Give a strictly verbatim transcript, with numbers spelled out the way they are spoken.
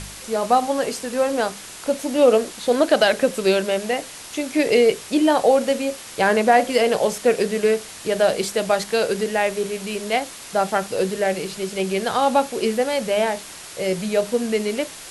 Ya ben buna işte diyorum ya, katılıyorum. Sonuna kadar katılıyorum hem de. Çünkü e, illa orada bir, yani belki de hani Oscar ödülü ya da işte başka ödüller verildiğinde, daha farklı ödüller de işin içine girdiğinde, aa bak bu izlemeye değer e, bir yapım denilip